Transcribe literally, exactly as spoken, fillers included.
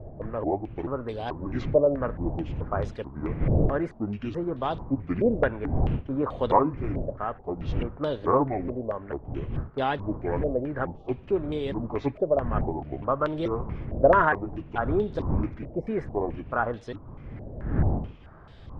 और इस तरीके से ये बात दलील बन गई कि ये खुदा के इंतखाब इतना गैर मामला कि आज मजीद हम इसके लिए सबसे बड़ा मामला बन गया। तालीम किसी इस राहिल से